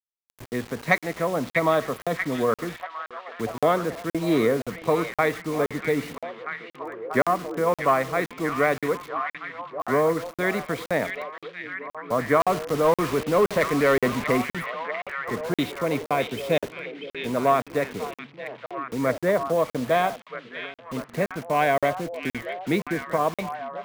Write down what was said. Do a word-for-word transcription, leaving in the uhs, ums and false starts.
is for technical and semi-professional workers with one to three years of post-high school education. Jobs filled by high school graduates rose thirty percent, while jobs for those with no secondary education decreased twenty-five percent in the last decade. We must therefore combat, intensify our efforts to meet this problem